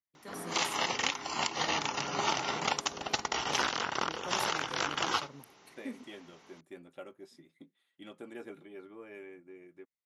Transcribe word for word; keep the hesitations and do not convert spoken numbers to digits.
Te entiendo, te entiendo, claro que sí. Y no tendrías el riesgo de de de